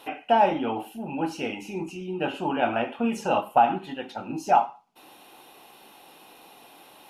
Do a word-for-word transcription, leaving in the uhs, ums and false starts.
带有父母显性基因的数量来推测繁殖的成效。